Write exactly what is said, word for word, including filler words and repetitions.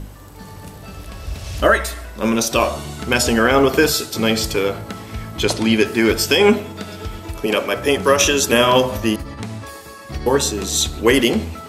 Alright, I'm gonna stop messing around with this. It's nice to just leave it do its thing. Clean up my paintbrushes. Now the horse is waiting